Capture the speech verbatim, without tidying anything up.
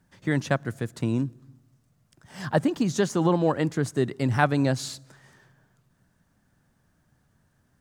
here in chapter fifteen. I think he's just a little more interested in having us